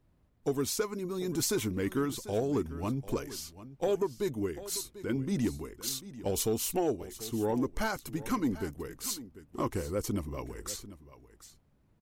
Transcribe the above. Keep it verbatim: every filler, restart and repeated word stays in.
Over seventy million decision makers all in one place. All the big wigs, then medium wigs. Also small wigs who are on the path to becoming big wigs. Okay, that's enough about wigs.